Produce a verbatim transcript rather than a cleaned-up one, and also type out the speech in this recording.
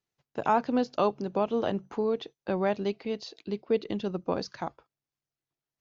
The alchemist opened the bottle and poured a red liquid liquid into the boy's cup.